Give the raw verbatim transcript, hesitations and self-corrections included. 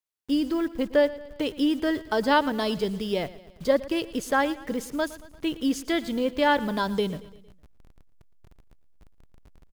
ईद उल फितर ते ईद अल अजहा मनाई जंदी ऐ, जद् के ईसाई क्रिसमस ते ईस्टर जनेह् तेहार मनांदे न।